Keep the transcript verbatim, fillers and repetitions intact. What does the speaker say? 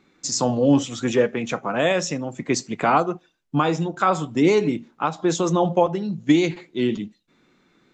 se são monstros que de repente aparecem, não fica explicado, mas no caso dele, as pessoas não podem ver ele.